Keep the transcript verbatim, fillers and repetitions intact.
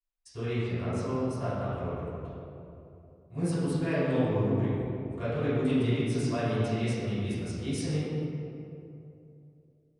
Истории финансового стартапера «Прут». Мы запускаем новую рубрику, в которой будем делиться с вами интересными бизнес-кейсами